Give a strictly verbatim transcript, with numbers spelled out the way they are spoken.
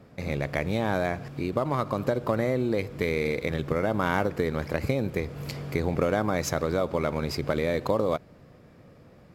en La Cañada, y vamos a contar con él este, en el programa Arte de Nuestra Gente, que es un programa desarrollado por la Municipalidad de Córdoba.